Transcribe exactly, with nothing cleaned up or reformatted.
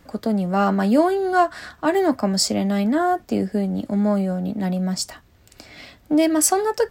ことには、まあ、要因があるのかもしれないなっていうふうに思うようになりました。で、まあ、そんな時